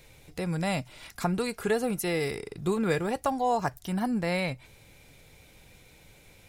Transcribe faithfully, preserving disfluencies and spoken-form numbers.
때문에 감독이 그래서 이제 논외로 했던 것 같긴 한데